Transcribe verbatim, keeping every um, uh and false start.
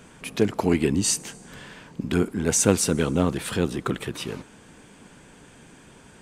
tutelle conréganiste de la salle Saint-Bernard des Frères des Écoles chrétiennes.